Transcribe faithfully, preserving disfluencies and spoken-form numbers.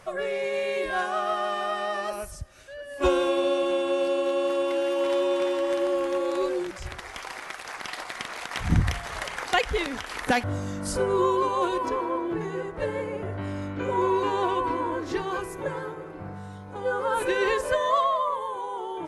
Free us. Food. Thank you. Thank Sous ton bébé, mon jasmin,